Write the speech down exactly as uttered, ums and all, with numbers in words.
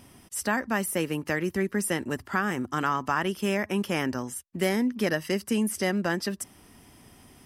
Start by saving thirty-three percent with Prime on all body care and candles. Then get a fifteen-stem bunch of... T-